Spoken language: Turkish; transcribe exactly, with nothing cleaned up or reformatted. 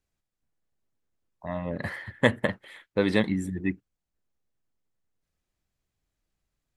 Ee, Tabii canım izledik.